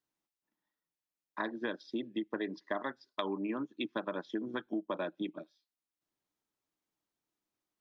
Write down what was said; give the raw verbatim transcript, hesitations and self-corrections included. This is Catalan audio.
Ha exercit diferents càrrecs a unions i federacions de cooperatives.